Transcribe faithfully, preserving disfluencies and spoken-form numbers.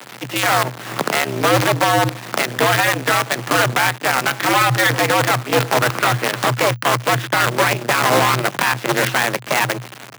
And load the bulb and go ahead and dump and put it back down. Now come on up here and take a look how beautiful this truck is. Okay folks, let's start right down along the passenger side of the cabin.